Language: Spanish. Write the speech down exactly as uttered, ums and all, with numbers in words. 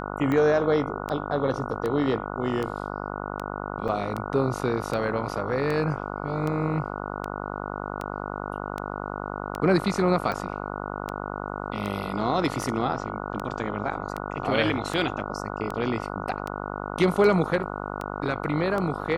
sirvió de algo ahí, algo la siéntate. Muy bien, muy bien. Va, entonces, a ver, vamos a ver. Um, ¿Una difícil o una fácil? Eh, no, difícil no es, no importa que verdad. No sé. Hay que ponerle emoción a esta cosa, hay que ponerle dificultad. ¿Quién fue la mujer, la primera mujer